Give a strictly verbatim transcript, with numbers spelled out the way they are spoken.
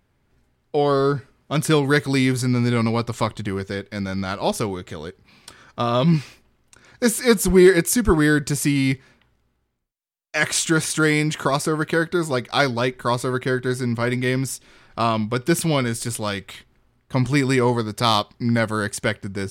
Or until Rick leaves and then they don't know what the fuck to do with it, and then that also will kill it. Um, it's it's weird. It's super weird to see extra strange crossover characters. Like, I like crossover characters in fighting games, um, but this one is just like completely over the top. Never expected this.